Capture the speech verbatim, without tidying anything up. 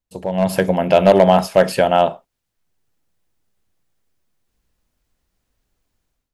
supongo, no sé, como entenderlo más fraccionado.